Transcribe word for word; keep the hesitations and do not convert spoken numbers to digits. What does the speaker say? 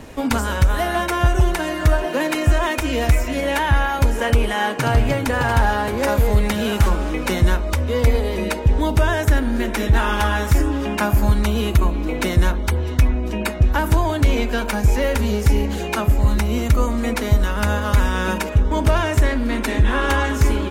Lela maruma iwa Ganizati ya sila Uzalila kayenda Afuniko tena Mupasa maintenance Afuniko tena Afunika ka service Afuniko maintenance Mupasa maintenance